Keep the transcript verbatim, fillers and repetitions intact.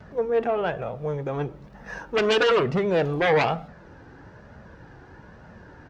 มันไม่เท่าไหร่หรอกมึงแต่มันมันไม่ได้อยู่ที่เงินป่าววะ